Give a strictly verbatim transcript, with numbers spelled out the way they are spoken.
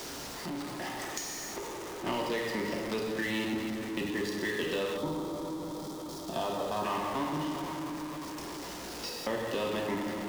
I will take some Cactus Green into your Spirit Devil. Add that on. Start uh, making